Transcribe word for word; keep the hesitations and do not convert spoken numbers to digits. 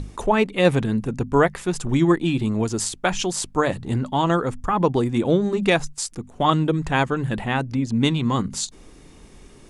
quite evident that the breakfast we were eating was a special spread in honor of probably the only guests the Quondam Tavern had had these many months.